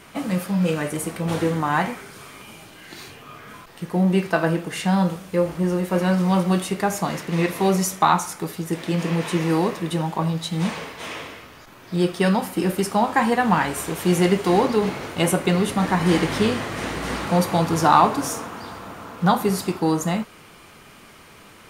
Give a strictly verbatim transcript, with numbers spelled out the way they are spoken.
Eu não informei, mas esse aqui é o modelo Mari. Que como o bico tava repuxando, eu resolvi fazer umas modificações. Primeiro foi os espaços que eu fiz aqui entre um motivo e outro, de uma correntinha. E aqui eu não fiz, eu fiz com uma carreira a mais. Eu fiz ele todo, essa penúltima carreira aqui, com os pontos altos. Não fiz os picôs, né?